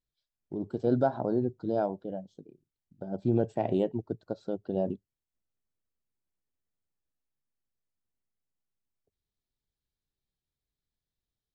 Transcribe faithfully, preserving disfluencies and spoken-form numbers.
والقتال بقى حوالين القلاع وكده، عشان بقى في مدفعيات ممكن تكسر القلاع دي.